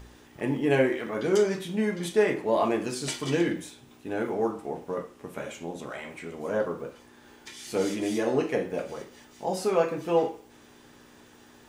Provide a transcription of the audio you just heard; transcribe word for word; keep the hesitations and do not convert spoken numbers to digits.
And, you know, everybody goes, oh, that's a noob mistake. Well, I mean, this is for noobs, you know, or, or pro professionals or amateurs or whatever. But so, you know, you got to look at it that way. Also, I can feel